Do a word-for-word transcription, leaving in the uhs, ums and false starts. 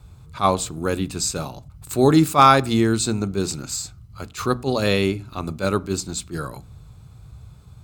house ready to sell. forty-five years in the business, a triple A on the Better Business Bureau.